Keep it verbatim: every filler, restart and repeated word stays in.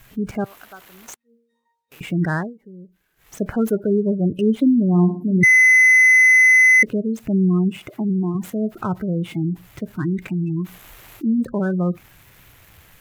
detail about the mystery Asian guy who supposedly was an Asian male. Investigators then launched a massive operation to find Kenya and or locate.